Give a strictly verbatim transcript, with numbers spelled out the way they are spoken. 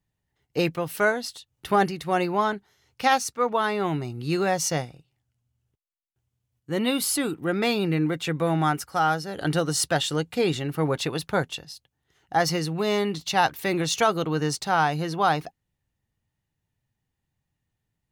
April first, twenty twenty-one, Casper, Wyoming, U S A. The new suit remained in Richard Beaumont's closet until the special occasion for which it was purchased. As his wind-chapped fingers struggled with his tie, his wife